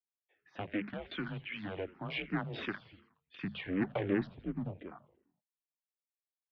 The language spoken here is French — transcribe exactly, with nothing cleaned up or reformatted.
Cette écart se réduit à la poche et au circuit, situé à l'est de la gare.